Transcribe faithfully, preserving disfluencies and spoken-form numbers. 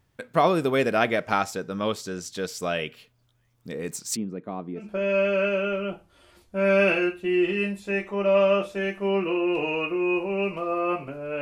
Probably the way that I get past it the most is just like, it seems like obvious. Et in saecula saeculorum. Amen.